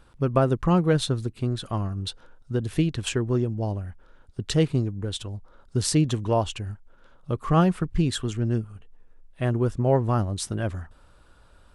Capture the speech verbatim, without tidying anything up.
But by the progress of the king's arms, the defeat of Sir William Waller, the taking of Bristol, the siege of Gloucester, a cry for peace was renewed, and with more violence than ever.